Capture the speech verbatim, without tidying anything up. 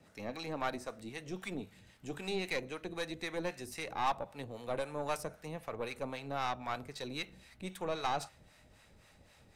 अगली हमारी सब्जी है जुकिनी। जुकिनी एक एक्जोटिक वेजिटेबल है जिसे आप अपने होम गार्डन में उगा सकते हैं। फरवरी का महीना आप मान के चलिए कि थोड़ा लास्ट